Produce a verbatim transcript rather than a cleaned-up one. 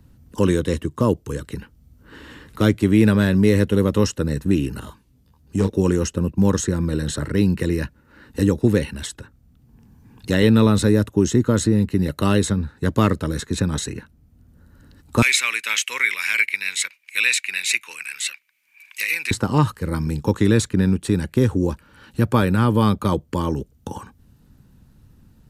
Oli jo tehty kauppojakin. Kaikki Viinamäen miehet olivat ostaneet viinaa. Joku oli ostanut morsiammellensa rinkeliä ja joku vehnästä. Ja ennalansa jatkui Sikasienkin ja Kaisan ja Partaleskisen asia. Kaisa oli taas torilla härkinensä ja Leskinen sikoinensa. Ja entistä ahkerammin koki Leskinen nyt siinä kehua ja painaa vaan kauppaa lukkoon.